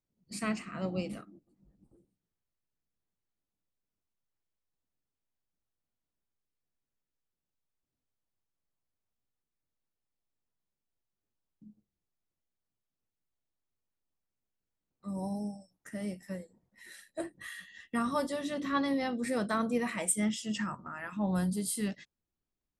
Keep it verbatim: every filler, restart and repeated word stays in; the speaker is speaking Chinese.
沙茶的味道。哦，可以可以。然后就是他那边不是有当地的海鲜市场嘛，然后我们就去